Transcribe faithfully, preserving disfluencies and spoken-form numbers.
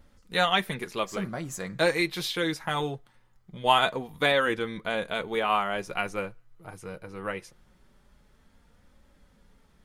Yeah, I think it's lovely. It's amazing. Uh, it just shows how wi- varied um, uh, uh, we are as as a as a as a race.